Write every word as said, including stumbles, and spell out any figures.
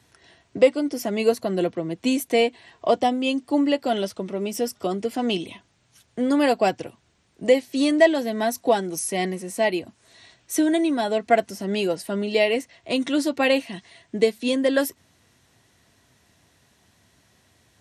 Ve con tus amigos cuando lo prometiste o también cumple con los compromisos con tu familia. Número cuatro. Defiende a los demás cuando sea necesario. Sé un animador para tus amigos, familiares e incluso pareja. Defiéndelos